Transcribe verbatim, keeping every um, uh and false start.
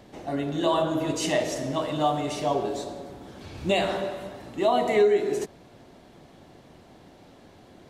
are in line with your chest and not in line with your shoulders. Now, the idea is